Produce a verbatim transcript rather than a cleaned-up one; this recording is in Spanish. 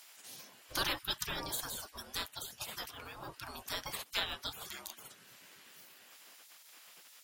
Dura cuatro años a sus mandatos y se renuevan por mitades cada dos años.